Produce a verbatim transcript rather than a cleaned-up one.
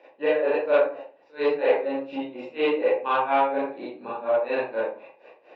Yeah, that's uh, so it's like when she, she said that mahal kan eat mahal, then uh,